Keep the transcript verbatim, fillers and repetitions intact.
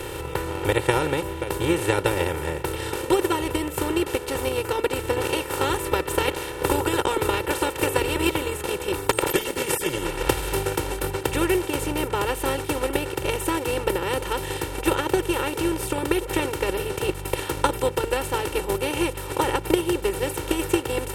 मेरे ख्याल में ये ज्यादा अहम है। बुध वाले दिन सोनी पिक्चर्स ने ये कॉमेडी फिल्म एक खास वेबसाइट गूगल और माइक्रोसॉफ्ट के जरिए भी रिलीज की थी। जॉर्डन केसी ने बारह साल की उम्र में एक ऐसा गेम बनाया था जो एप्पल के आईट्यून्स स्टोर में ट्रेंड कर रही थी। अब वो पंद्रह साल के हो गए हैं और अपने ही बिजनेस केसी गेम्स